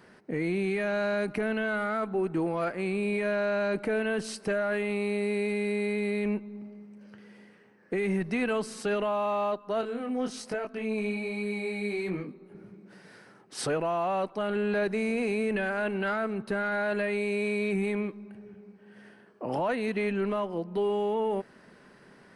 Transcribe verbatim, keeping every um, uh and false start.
إياك نعبد وإياك نستعين اهدنا الصراط المستقيم صراط الذين أنعمت عليهم غير المغضوب